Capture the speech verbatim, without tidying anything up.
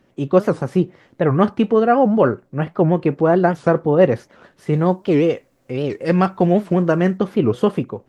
y cosas así. Pero no es tipo Dragon Ball, no es como que puedan lanzar poderes, sino que eh, es más como un fundamento filosófico.